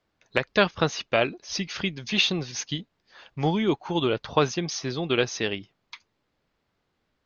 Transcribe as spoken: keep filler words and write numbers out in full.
L'acteur principal, Siegfried Wischnewski, mourut au cours de la troisième saison de la série.